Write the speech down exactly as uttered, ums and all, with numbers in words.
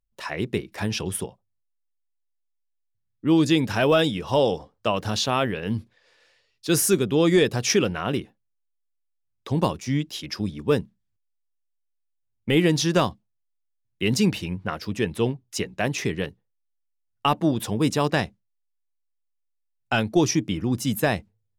台北看守所。入境台湾以后，到他杀人，这四个多月他去了哪里？佟宝驹提出疑问。没人知道。连敬平拿出卷宗，简单确认。阿布从未交代。按过去笔录记载，